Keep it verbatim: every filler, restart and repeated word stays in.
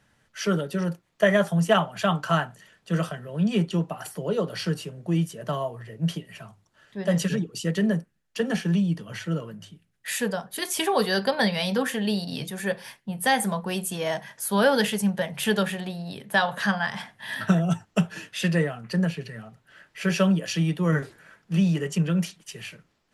是的，就是大家从下往上看，就是很容易就把所有的事情归结到人品上，但其实对对对。有些真的真的是利益得失的问题。是的，其实其实我觉得根本的原因都是利益，就是你再怎么归结，所有的事情本质都是利益，在我看来。是这样，真的是这样的，师生也是一对儿利益的竞争体，其实。